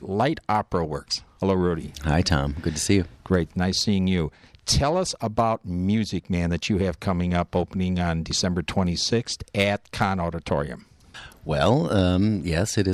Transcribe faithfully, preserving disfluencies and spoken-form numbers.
Light Opera Works. Hello, Rudy. Hi, Tom. Good to see you. Great. Nice seeing you. Tell us about Music Man that you have coming up, opening on December twenty-sixth at Kahn Auditorium. Well, um, yes, it is.